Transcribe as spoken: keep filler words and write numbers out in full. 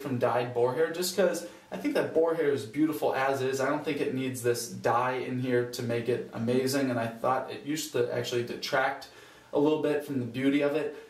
from dyed boar hair, just because I think that boar hair is beautiful as is. I don't think it needs this dye in here to make it amazing, and I thought it used to actually detract a little bit from the beauty of it.